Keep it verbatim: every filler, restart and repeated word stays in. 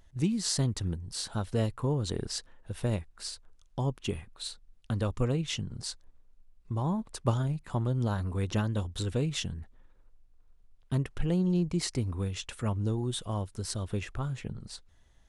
These sentiments have their causes, effects, objects, and operations, marked by common language and observation, and plainly distinguished from those of the selfish passions.